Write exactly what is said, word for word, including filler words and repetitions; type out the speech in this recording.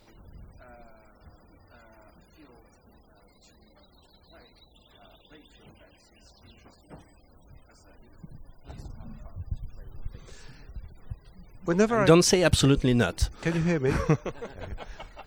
uh, uh, field uh, to play, uh, they feel that it's interesting as a place to have fun, to play with things. Whenever Don't I say absolutely not. Can you hear me?